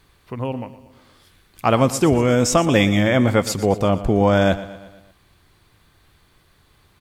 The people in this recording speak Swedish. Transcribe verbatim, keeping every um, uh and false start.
från Hörman. Ja, det var en stor samling M F F-supportrar på